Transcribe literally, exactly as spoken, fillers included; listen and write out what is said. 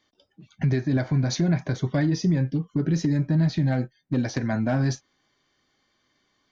Desde la fundación hasta su fallecimiento fue presidente nacional de las Hermandades